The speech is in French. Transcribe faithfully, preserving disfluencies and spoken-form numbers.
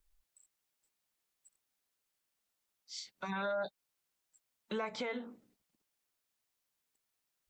Euh, laquelle?